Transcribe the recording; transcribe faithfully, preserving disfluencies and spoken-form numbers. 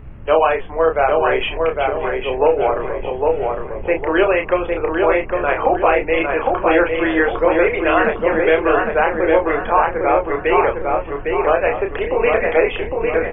No ice, more evaporation, more evaporation, the low water rate, the low water rate. I think really it goes to the really, and I hope I made this clear three years ago, maybe not, I can't remember exactly what we talked about verbatim, but I said people need to be patient,